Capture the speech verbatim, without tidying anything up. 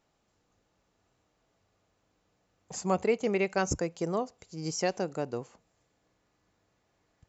смотреть американское кино пятидесятых годов